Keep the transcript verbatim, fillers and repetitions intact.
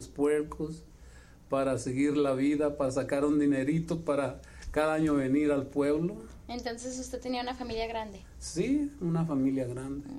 puercos, para seguir la vida, para sacar un dinerito, para cada año venir al pueblo. Entonces usted tenía una familia grande. Sí, una familia grande.